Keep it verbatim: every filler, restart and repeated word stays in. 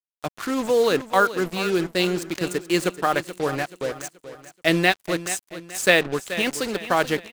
approval and art review and things because it is a product for Netflix. And Netflix said, we're canceling the project